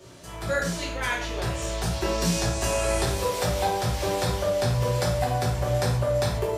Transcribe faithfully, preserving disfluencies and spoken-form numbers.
Berkeley graduates.